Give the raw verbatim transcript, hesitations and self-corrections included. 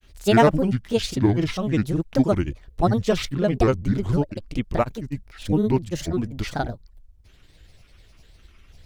চেনাপুঞ্জি শিলংয়ের সঙ্গে যুক্ত করে পঞ্চাশ কিলোমিটার দীর্ঘ একটি প্রাকৃতিক সৌন্দর্য সমৃদ্ধ সড়ক।